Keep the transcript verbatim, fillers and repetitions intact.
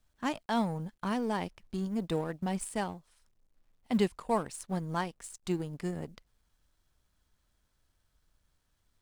I own I like being adored myself, and of course one likes doing good.